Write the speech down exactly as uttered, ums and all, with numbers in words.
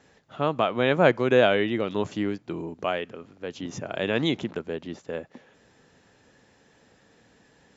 !huh! but whenever I go there I already got no feel to buy the veggies sia and I need to keep the veggies there